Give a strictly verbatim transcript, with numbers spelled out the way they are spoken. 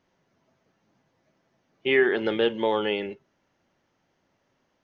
Here in the mid-morning.